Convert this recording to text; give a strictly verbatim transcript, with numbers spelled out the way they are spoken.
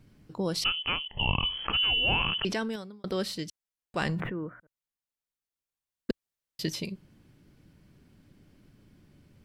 过生，比较没有那么多时间关注事情。